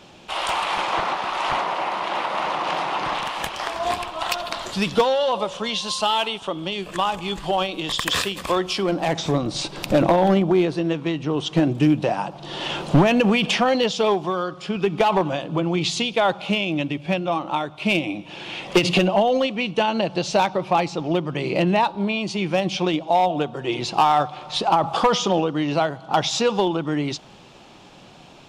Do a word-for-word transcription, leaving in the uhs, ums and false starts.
The goal of a free society, from me, my viewpoint, is to seek virtue and excellence, and only we as individuals can do that. When we turn this over to the government, when we seek our king and depend on our king, it can only be done at the sacrifice of liberty, and that means eventually all liberties, our, our personal liberties, our, our civil liberties.